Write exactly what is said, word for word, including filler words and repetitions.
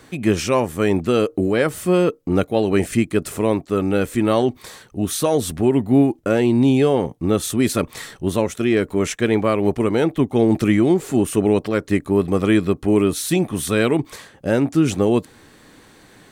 Liga Jovem da UEFA, na qual o Benfica defronta na final o Salzburgo em Nyon, na Suíça. Os austríacos carimbaram o apuramento com um triunfo sobre o Atlético de Madrid por cinco a zero. Antes, na outra